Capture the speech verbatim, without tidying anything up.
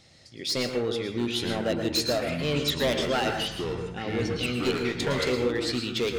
your samples, your loops, and all that good stuff in Scratch Live uh, with, and get your turntable or C D J